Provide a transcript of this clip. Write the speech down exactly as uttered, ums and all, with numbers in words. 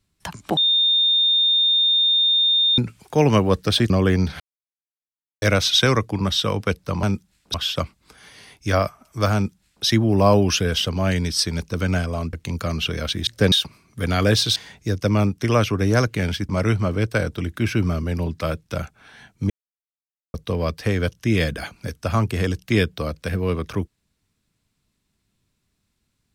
tappu. Kolme vuotta sitten olin erässä seurakunnassa opettamassa ja vähän sivulauseessa mainitsin, että Venäjällä on jokin kansoja, siis venäläisessä. Ja tämän tilaisuuden jälkeen sitten mä ryhmän vetäjä tuli kysymään minulta, että mitkä ovat, he eivät tiedä, että hanki heille tietoa, että he voivat rukoilla.